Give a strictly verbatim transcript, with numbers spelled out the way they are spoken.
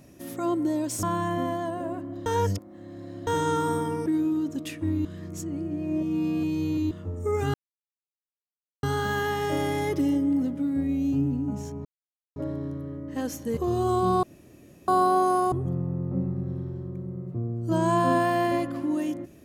from their sire down through the trees, riding the breeze as they fall like weight